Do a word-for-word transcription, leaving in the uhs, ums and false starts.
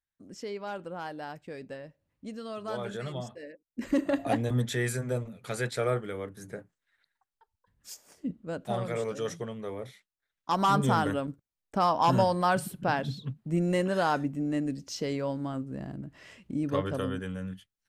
şey vardır hala köyde. Gidin oradan Var canım dinleyin ha. işte. Annemin çeyizinden kaset çalar bile var bizde. Ve tamam Ankaralı işte. Coşkun'um da var. Aman Dinliyorum ben. tanrım. Tamam ama Hı. onlar süper. Dinlenir abi, dinlenir, hiç şey olmaz yani. İyi Tabii tabii bakalım. dinlenir.